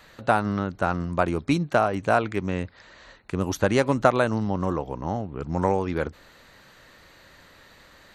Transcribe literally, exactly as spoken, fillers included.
tan, tan variopinta y tal, que me, que me gustaría contarla en un monólogo, ¿no? El monólogo divertido.